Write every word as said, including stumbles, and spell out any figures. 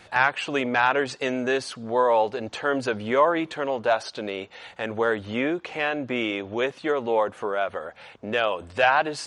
actually matters in this world in terms of your eternal destiny and where you can be with your Lord forever. No, that is